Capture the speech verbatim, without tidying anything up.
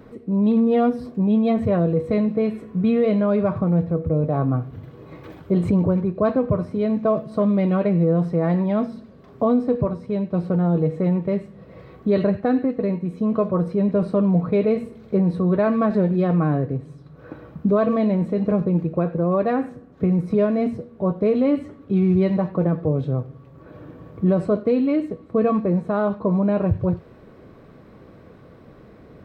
niños, niñas y adolescentes viven hoy bajo nuestro programa. El cincuenta y cuatro por ciento son menores de doce años, once por ciento son adolescentes y el restante treinta y cinco por ciento son mujeres, en su gran mayoría madres. Duermen en centros veinticuatro horas, pensiones, hoteles y viviendas con apoyo. Los hoteles fueron pensados como una respuesta